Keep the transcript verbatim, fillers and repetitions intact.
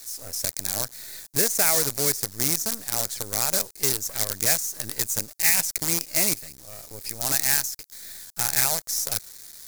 uh, second hour. This hour, the voice of reason, Alex Herrado, is our guest, and it's an Ask Me Anything. Uh, if you want to ask uh, Alex a